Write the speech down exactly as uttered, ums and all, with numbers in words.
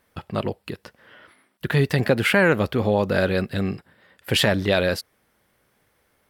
öppna locket. Du kan ju tänka dig själv att du har där en, en försäljare